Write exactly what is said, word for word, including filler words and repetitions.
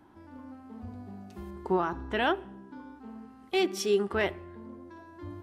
quattro e cinque.